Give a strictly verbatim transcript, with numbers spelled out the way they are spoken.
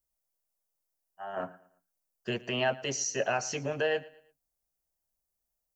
Ah, porque tem a terceira, a segunda é